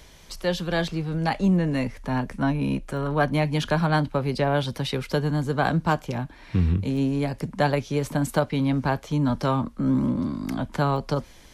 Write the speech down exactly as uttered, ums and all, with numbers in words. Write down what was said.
Czy też wrażliwym na innych, tak. No i to ładnie Agnieszka Holland powiedziała, że to się już wtedy nazywa empatia. Mhm. I jak daleki jest ten stopień empatii, no to, to, to